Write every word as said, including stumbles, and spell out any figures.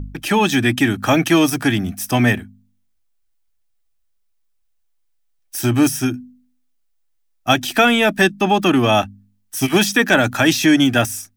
享受できる環境づくりに努める。潰す。空き缶やペットボトルは潰してから回収に出す。